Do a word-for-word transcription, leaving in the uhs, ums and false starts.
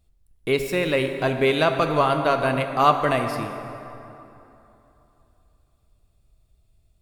ਏਸੇ ਲਈ ਅਲਬੇਲਾ ਭਗਵਾਨ ਦਾਦਾ ਨੇ ਆਪ ਬਣਾਈ ਸੀ.